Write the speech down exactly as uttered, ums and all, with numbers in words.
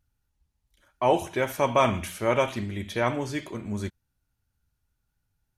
Auch der Verband fördert die Militärmusik und Musik